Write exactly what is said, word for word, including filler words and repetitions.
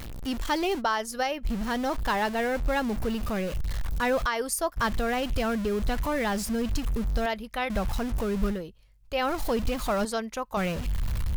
ইফালে, বাজৱাই ভিভানক কাৰাগাৰৰ পৰা মুকলি কৰে আৰু আয়ুষক আঁতৰাই তেওঁৰ দেউতাকৰ ৰাজনৈতিক উত্তৰাধিকাৰ দখল কৰিবলৈ তেওঁৰ সৈতে ষড়যন্ত্ৰ কৰে।